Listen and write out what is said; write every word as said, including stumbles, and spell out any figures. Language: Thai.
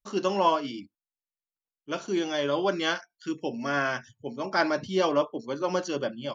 ก็คือต้องรออีกแล้วคือยังไงแล้ววันเนี้ยคือผมมาผมต้องการมาเที่ยวแล้วผมก็ต้องมาเจอแบบนี้เหรอ